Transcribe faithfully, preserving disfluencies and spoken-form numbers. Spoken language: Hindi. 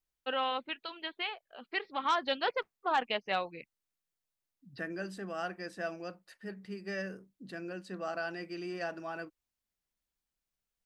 और अ, फिर तुम जैसे अ, फिर वहां जंगल से बाहर कैसे आओगे? जंगल से बाहर कैसे आऊंगा? फिर ठीक है, जंगल से बाहर आने के लिए आदमानव